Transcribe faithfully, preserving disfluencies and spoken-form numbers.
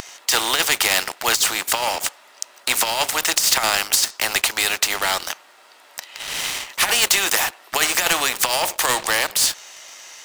To live again was to evolve. Evolve with its times and the community around them. How do you do that? Well, you got to evolve programs.